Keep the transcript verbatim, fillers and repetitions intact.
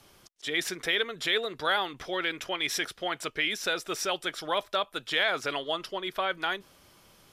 Jason Tatum and Jaylen Brown poured in twenty-six points apiece as the Celtics roughed up the Jazz in a one twenty-five ninety.